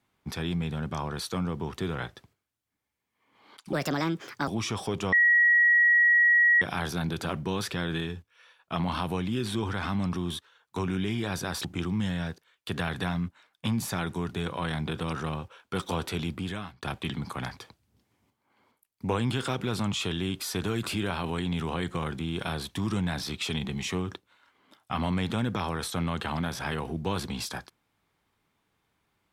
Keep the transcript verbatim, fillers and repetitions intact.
تری میدان بهارستان را به عهده دارد. او احتمالاً آغوش خود را ارزنده تر باز کرده، اما حوالی ظهر همان روز گلوله‌ای از اصل بیرون می‌آید که در دم این سرگرد آینده‌دار را به قاتلی بیرحم تبدیل می‌کند. با اینکه قبل از آن شلیک صدای تیر هوایی نیروهای گاردی از دور و نزدیک شنیده می‌شد، اما میدان بهارستان ناگهان از هیاهو باز می‌ایستد.